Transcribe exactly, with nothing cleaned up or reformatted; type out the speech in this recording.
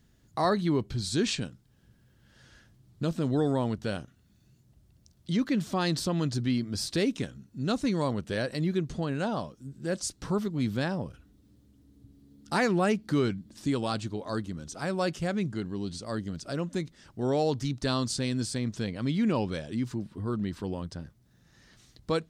argue a position. Nothing in the world wrong with that. You can find someone to be mistaken. Nothing wrong with that, and you can point it out. That's perfectly valid. I like good theological arguments. I like having good religious arguments. I don't think we're all deep down saying the same thing. I mean, you know that. You've heard me for a long time. But